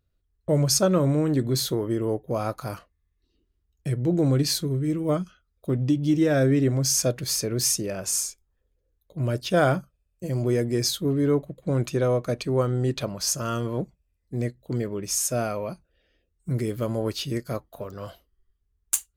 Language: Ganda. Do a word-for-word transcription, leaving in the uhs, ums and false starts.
Omusana omungi gusuubirwa okwaka. Ebbugumu lisuubirwa ku ddigiri abiri mu ssatu Celsius. Ku makya embuyaga esuubirwa okukuntira wakati wa mita musanvu ne kkumi buli ssaawa ng'eva mu bukiikakkono.